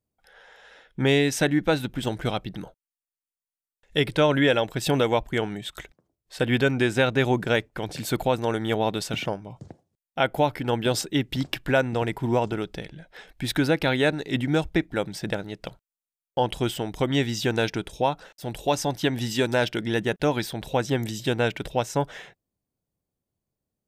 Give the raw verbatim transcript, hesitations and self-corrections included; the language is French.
Mais ça lui passe de plus en plus rapidement. Hector, lui, a l'impression d'avoir pris en muscle. Ça lui donne des airs d'héros grec quand il se croise dans le miroir de sa chambre. À croire qu'une ambiance épique plane dans les couloirs de l'hôtel, puisque Zakarian est d'humeur péplum ces derniers temps. Entre son premier visionnage de Troie, son trois centième visionnage de Gladiator et son troisième visionnage de trois cents,